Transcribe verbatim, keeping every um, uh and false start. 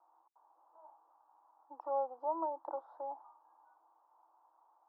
джой где мои трусы